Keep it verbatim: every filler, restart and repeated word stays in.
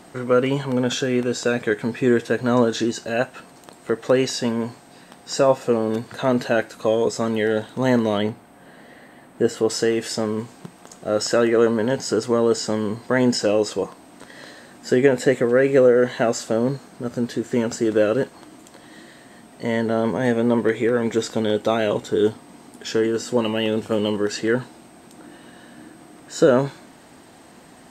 Everybody, I'm going to show you this Acker Computer Technologies app for placing cell phone contact calls on your landline. This will save some uh, cellular minutes as well as some brain cells. Well, so you're going to take a regular house phone, nothing too fancy about it, and um, I have a number here I'm just going to dial to show you. This is one of my own phone numbers here. So